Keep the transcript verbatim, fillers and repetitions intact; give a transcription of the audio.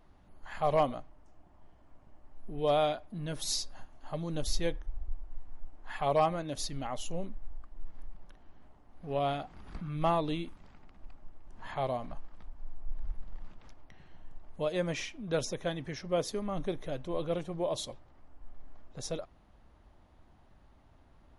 حرامة ونفس همو نفسيك حرامة نفسي معصوم ومالي حرامة وإيمش درس كاني بيشو باسي وما انكر كادو أقريته بو أصل لسل